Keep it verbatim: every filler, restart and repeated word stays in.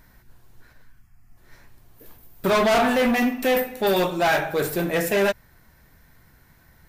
Probablemente por la cuestión, ese era